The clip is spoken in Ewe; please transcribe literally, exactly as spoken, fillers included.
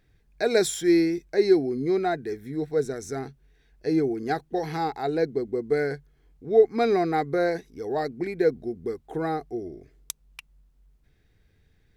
Ele sue eye wònyo na ɖeviwo ƒe zazã eye wònyakpɔ hã ale gbegbe be wo melɔ̃na be yewoagblẽe ɖe go gbe kura o.